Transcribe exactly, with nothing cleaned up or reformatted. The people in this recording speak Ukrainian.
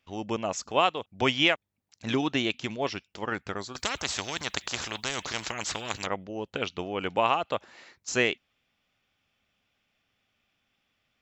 глибина складу, бо є люди, які можуть творити результати. Сьогодні таких людей, окрім Франца Вагнера, було теж доволі багато. Це